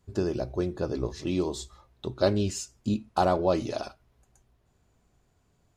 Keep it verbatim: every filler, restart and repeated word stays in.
de la cuenca de los ríos Tocantins y Araguaia.